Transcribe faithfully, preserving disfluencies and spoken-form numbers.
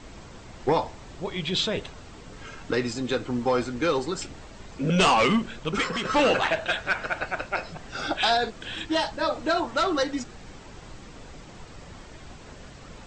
What? What you just said. Ladies and gentlemen, boys and girls, listen. No, the bit before that. um, yeah, no, no, no, ladies.